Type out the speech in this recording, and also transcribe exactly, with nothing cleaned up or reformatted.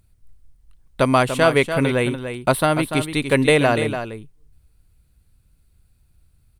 ਤਮਾਸ਼ਾ ਵੇਖਣ ਲਈ ਅਸਾਂ ਵੀ ਕਿਸ਼ਤੀ ਕੰਢੇ ਲਾ ਲਈ.